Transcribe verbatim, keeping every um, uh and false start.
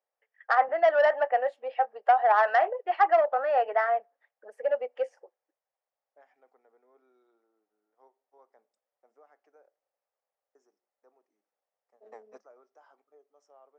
عندنا الولاد ما كانوش بيحبوا يطوحوا العلم، مع ان دي حاجه وطنيه يا جدعان، بس كانوا بيتكسفوا. احنا كنا بنقول هو هو كان كان في واحد كده نزل دمه تقيل، كان يطلع يقول تحت جمهورية مصر العربية